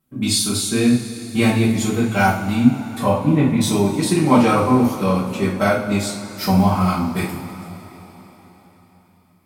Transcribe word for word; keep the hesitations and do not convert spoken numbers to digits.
بیست و سه یعنی اپیزود قبلی تا این اپیزود یه سری ماجراها رخ داد که بد نیست شما هم بدونید.